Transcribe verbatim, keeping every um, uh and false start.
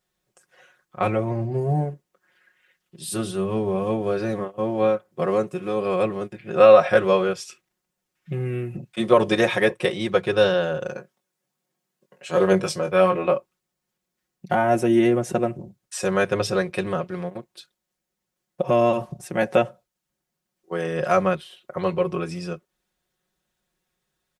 على العموم الزوز هو هو زي ما هو بربنة اللغة وقلبة في لا لا حلو أوي يا اسطى. إمم. في برضه ليه حاجات كئيبة كده مش عارف أنت سمعتها والّا لأ؟ آه، زي إيه مثلًا؟ سمعت مثلًا كلمة قبل ما أموت؟ آه، سمعتها. وأمل، أمل برضه لذيذة.